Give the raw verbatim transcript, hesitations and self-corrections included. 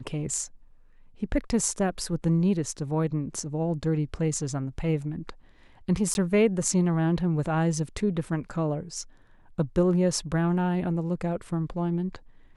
case. He picked his steps with the neatest avoidance of all dirty places on the pavement, and he surveyed the scene around him with eyes of two different colors, a bilious brown eye on the lookout for employment,